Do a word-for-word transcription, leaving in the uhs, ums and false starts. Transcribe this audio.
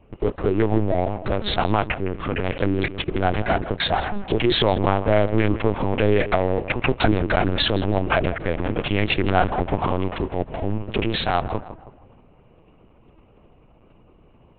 เปิดเผยว่าหมอสามารถถึงคนใดจะมีทีมงานในการปรึกษาตัวที่สองมาก็เรียนพวกเขาได้เอาทุกๆขบวนการส่วนงงภายในแปลงนั้นไปที่ให้ทีมงานของพวกเขานี่ฝึกอบรมตัวที่สามครับ